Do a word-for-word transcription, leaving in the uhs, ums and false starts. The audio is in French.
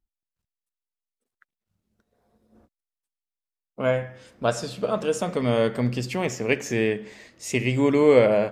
Ouais, bah, c'est super intéressant comme, euh, comme question et c'est vrai que c'est c'est rigolo. Euh,